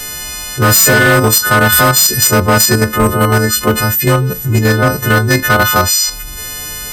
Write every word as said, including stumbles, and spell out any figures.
La Serra dos Carajás es la base del programa de explotación minera Grande Carajás.